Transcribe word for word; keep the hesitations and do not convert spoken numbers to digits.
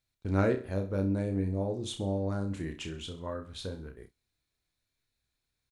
Tonight have been naming all the small land features of our vicinity.